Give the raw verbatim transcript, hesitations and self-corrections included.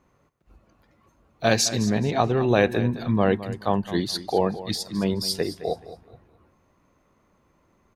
As in many other Latin American countries, corn is a main staple.